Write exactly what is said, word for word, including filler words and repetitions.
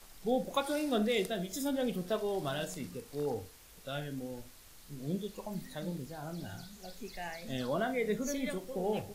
뭐 복합적인 건데 일단 위치 선정이 좋다고 말할 수 있겠고, 그 다음에 뭐 운도 조금 작용되지 않았나. 네, 워낙에 이제 흐름이 좋고